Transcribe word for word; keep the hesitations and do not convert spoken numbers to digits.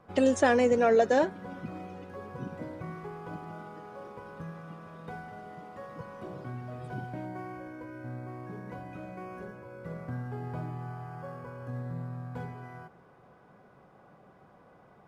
Buttons ആണ് ഇതിനുള്ളത്.